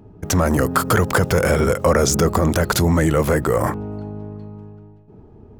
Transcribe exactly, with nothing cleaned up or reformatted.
maniok kropka p l oraz do kontaktu mailowego.